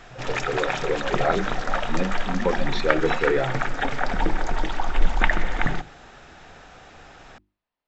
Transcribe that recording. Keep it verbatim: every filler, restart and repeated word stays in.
L'osservació real emet un potencial vectorial.